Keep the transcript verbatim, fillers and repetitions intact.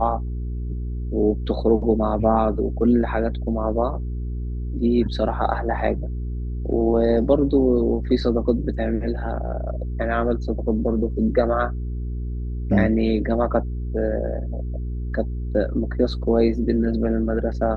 وبتخرجوا مع بعض وكل حاجاتكم مع بعض، دي بصراحة أحلى حاجة. وبرضو في صداقات بتعملها، يعني عملت صداقات برضو في الجامعة. مم. يعني الجامعة كانت كانت مقياس كويس بالنسبة للمدرسة.